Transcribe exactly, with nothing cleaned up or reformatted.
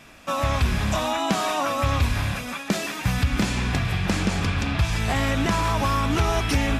And now I'm looking